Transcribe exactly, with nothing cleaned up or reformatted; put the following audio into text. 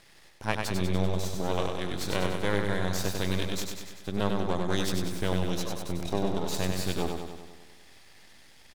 packed an enormous wallet. It was uh, very, very unsettling, and it was the number one reason the film was often pulled or censored or